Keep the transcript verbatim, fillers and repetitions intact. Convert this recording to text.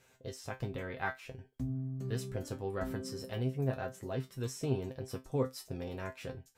is secondary action. This principle references anything that adds life to the scene and supports the main action.